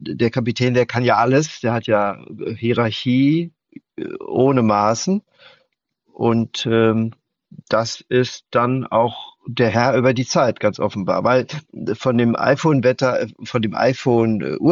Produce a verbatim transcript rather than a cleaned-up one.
der Kapitän, der kann ja alles, der hat ja Hierarchie ohne Maßen und ähm, das ist dann auch der Herr über die Zeit, ganz offenbar, weil von dem iPhone-Wetter, von dem iPhone